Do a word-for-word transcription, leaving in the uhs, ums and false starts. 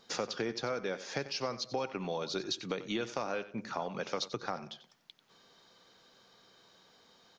Vertreter der Fettschwanz-Beutelmäuse ist über ihr Verhalten kaum etwas bekannt.